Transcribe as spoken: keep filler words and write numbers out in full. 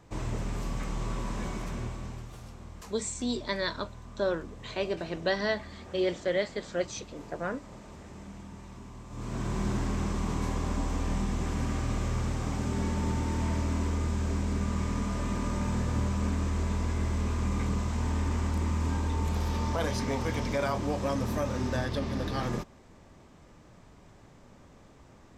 بصي انا اكتر حاجه بحبها هي الفراخ الفرايد تشيكن طبعا. Might actually been quicker to get out, walk around the front, and uh, jump in the car. And